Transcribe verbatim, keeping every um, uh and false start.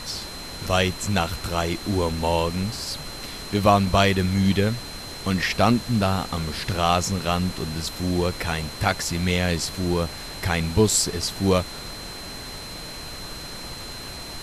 weit nach drei Uhr morgens. Wir waren beide müde und standen da am Straßenrand und es fuhr kein Taxi mehr, es fuhr kein Bus, es fuhr